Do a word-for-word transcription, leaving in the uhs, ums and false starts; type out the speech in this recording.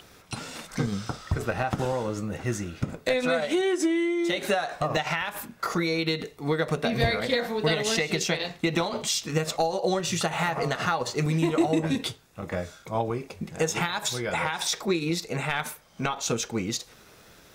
Because the half Laurel is in the hizzy. In the right. hizzy. Take that. Oh. The half created. We're gonna put that. Be in very here, right? careful with we're that. We're gonna shake it straight. Man. Yeah, don't. Sh that's all orange juice I have in the house, and we need it all week. Okay, all week. It's half half squeezed and half not so squeezed.